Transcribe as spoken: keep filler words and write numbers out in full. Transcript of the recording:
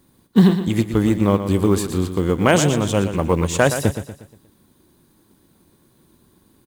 І, відповідно, з'явилися додаткові обмеження, на жаль, або на щастя.